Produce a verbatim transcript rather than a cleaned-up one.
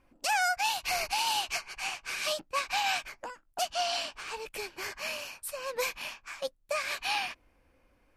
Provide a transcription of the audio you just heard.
入った。はるくんのセーブ入った。